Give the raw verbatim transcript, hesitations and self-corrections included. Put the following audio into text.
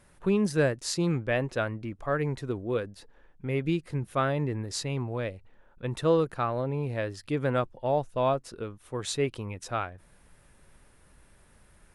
Queens that seem bent on departing to the woods may be confined in the same way until the colony has given up all thoughts of forsaking its hive.